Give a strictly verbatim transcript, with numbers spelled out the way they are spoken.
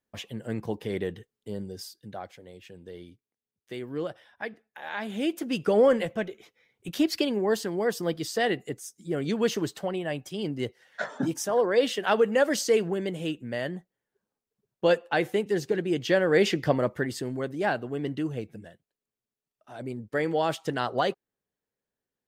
and inculcated in this indoctrination. They, they really, I, I hate to be going, but it, it keeps getting worse and worse. And like you said, it, it's, you know, you wish it was twenty nineteen, the, the acceleration. I would never say women hate men, but I think there's going to be a generation coming up pretty soon where, the, yeah, the women do hate the men. I mean, brainwashed to not like.